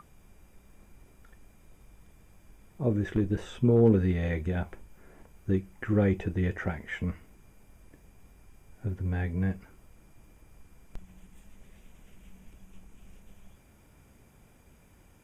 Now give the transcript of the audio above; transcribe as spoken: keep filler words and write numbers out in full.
Obviously the smaller the air gap, the greater the attraction of the magnet.